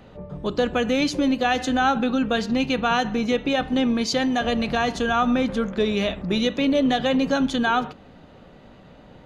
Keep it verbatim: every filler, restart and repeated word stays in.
उत्तर प्रदेश में निकाय चुनाव बिगुल बजने के बाद बीजेपी अपने मिशन नगर निकाय चुनाव में जुट गई है। बीजेपी ने नगर निगम चुनाव